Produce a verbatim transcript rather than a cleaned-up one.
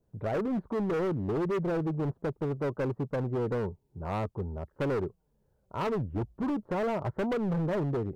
Driving స్కూల్లో lady driving ఇన్స్పెక్టర్తో కలిసి పనిచేయడం నాకు నచ్చలేదు. ఆమె ఎప్పుడూ చాలా అసంబంధంగా ఉండేది.